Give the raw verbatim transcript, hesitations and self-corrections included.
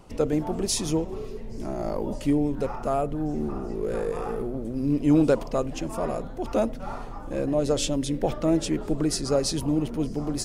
Também publicizou ah, o que o deputado é, um, e um deputado tinha falado. Portanto, é, nós achamos importante publicizar esses números,